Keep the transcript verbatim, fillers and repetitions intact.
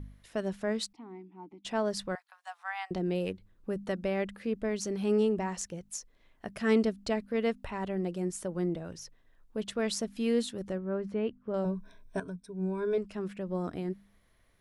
for the first time how the trellis work of the veranda made, with the bared creepers and hanging baskets, a kind of decorative pattern against the windows, which were suffused with a roseate glow that looked warm and comfortable and